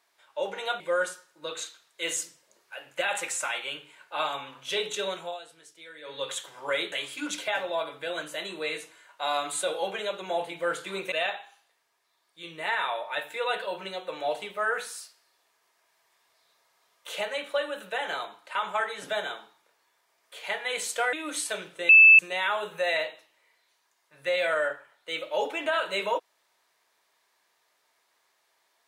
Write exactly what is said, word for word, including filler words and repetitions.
Opening up verse looks is that's exciting. Um, Jake Gyllenhaal as Mysterio looks great. A huge catalog of villains, anyways. Um, so opening up the multiverse, doing that. You now, I feel like opening up the multiverse. Can they play with Venom? Tom Hardy's Venom. Can they start to do some things now that they are? They've opened up. They've opened.